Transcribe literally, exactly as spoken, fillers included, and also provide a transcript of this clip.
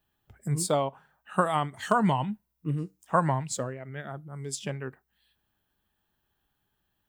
And mm-hmm. so her um her mom, mm-hmm. her mom, sorry, I, I, I misgendered.